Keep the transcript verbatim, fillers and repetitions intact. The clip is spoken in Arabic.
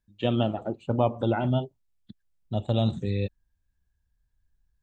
تتجمع مع الشباب بالعمل مثلا في